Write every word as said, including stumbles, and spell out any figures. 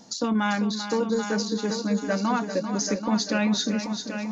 somarmos todas as sugestões da nota, você constrói um